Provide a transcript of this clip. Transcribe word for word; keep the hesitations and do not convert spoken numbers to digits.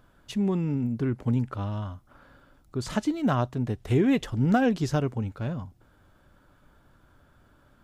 신문들 보니까 그 사진이 나왔던데 대회 전날 기사를 보니까요.